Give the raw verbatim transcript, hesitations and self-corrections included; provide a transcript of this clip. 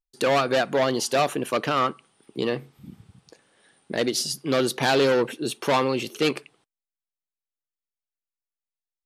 diet about buying your stuff, and if I can't, you know, maybe it's not as paleo or as primal as you think.